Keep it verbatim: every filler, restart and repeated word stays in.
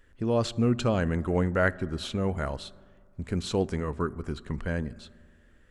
He lost no time in going back to the snow house and consulting over it with his companions.